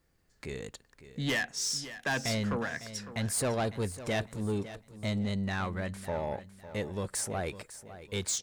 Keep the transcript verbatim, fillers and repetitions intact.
good. good. Yes, yes, that's and, correct. And, and so, like with Deathloop and then now Redfall, it looks like it's